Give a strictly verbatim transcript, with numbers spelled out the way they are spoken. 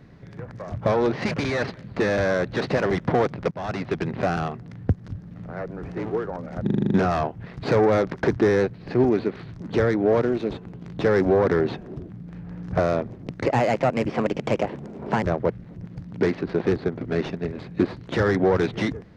Oh, the C B S uh, just had a report that the bodies have been found. I haven't received word on that. No. So uh, could the, who was it, Jerry Waters or Jerry Waters? Uh, I, I thought maybe somebody could take a, find out what the basis of his information is. Is Jerry Waters, G